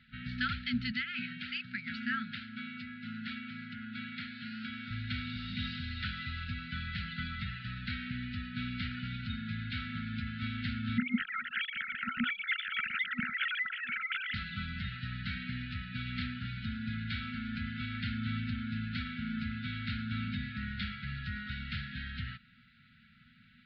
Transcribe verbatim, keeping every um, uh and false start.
Stop in today and see for yourself.